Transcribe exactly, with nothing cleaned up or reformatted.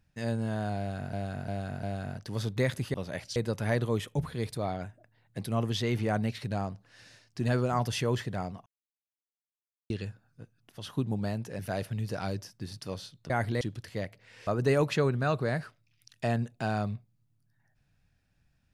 En uh, uh, uh, toen was het dertig jaar. Dat was echt dat de Hydro's opgericht waren. En toen hadden we zeven jaar niks gedaan. Toen hebben we een aantal shows gedaan. Het was een goed moment en vijf minuten uit. Dus het was een jaar geleden super te gek. Maar we deden ook show in de Melkweg. En um,